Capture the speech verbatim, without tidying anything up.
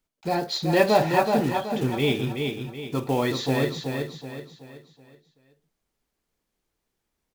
That's, That's never, never happened, happened to me, me, me, the boy, the boy said. said.